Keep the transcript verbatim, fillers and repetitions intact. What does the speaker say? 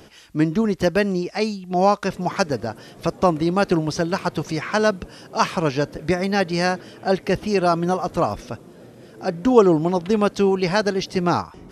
من دون تبني أي مواقف محددة. فالتنظيمات المسلحة في حلب أحرجت بعنادها الكثير من الأطراف. الدول المنظمة لهذا الاجتماع